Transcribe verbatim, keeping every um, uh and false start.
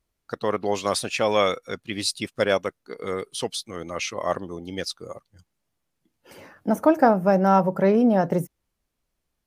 которая должна сначала привести в порядок собственную нашу армию, немецкую армию. Насколько война в Украине